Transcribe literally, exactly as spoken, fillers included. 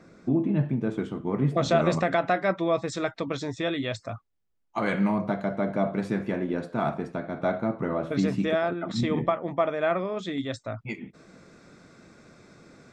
Tú tienes pinta de ser socorrista, O sea, pero de no. esta cataca tú haces el acto presencial y ya está. A ver, no taca taca presencial y ya está. Haces taca taca, pruebas físicas, Presencial, sí, un obviamente. par, un par de largos y ya está.